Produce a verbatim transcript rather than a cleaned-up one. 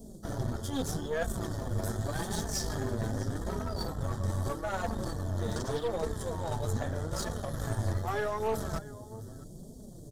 具体呢，那你跟我做梦，我才能知道。哎呦！